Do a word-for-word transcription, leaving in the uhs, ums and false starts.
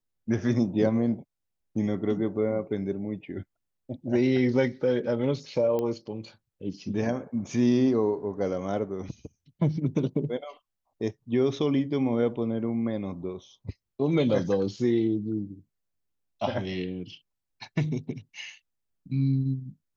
definitivamente. Y no creo que puedan aprender mucho. Sí, exacto. A menos que sea Bob Esponja. Ahí sí. Déjame, sí, o, o Calamardo. Bueno, eh, yo solito me voy a poner un menos dos. Un menos dos, sí, sí, sí. A ver. Mm,